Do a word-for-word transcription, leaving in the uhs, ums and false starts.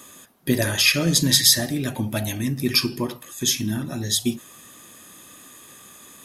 Per a això és necessari l'acompanyament i el suport professional a les víctimes.